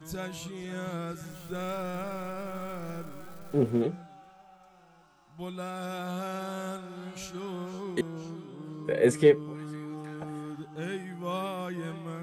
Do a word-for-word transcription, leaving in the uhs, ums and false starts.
تشیزدن بلند شد. Escape. ای وای من